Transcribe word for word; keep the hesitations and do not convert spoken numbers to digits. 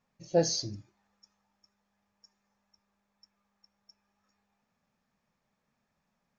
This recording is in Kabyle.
Ifassen.